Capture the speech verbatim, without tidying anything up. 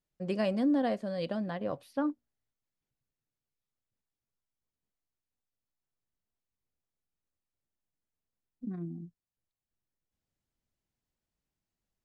네가 있는 나라에서는 이런 날이 없어? 음.